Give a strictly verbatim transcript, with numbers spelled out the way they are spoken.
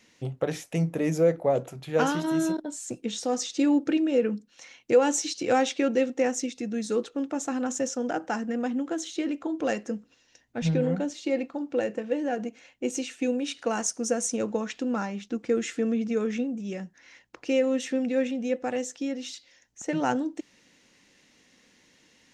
Parece que tem três ou é quatro. Tu já assistisse? Ah, sim, eu só assisti o primeiro. Eu assisti, eu acho que eu devo ter assistido os outros quando passava na sessão da tarde, né? Mas nunca assisti ele completo. Acho que eu nunca Uhum. assisti ele completo, é verdade. Esses filmes clássicos, assim, eu gosto mais do que os filmes de hoje em dia. Porque os filmes de hoje em dia parece que eles, sei lá, não